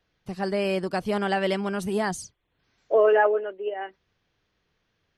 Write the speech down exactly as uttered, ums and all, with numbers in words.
Concejal de Educación, hola Belén, buenos días. Hola, buenos días.